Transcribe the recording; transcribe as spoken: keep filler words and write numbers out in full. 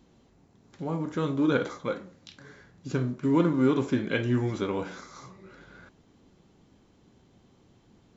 Why would you want to do that like you can you won't be able to fit in any rooms at all